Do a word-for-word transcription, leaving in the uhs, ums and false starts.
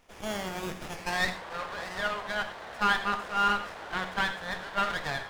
Mm, okay, a little bit of yoga, Thai massage, now time to hit the road again.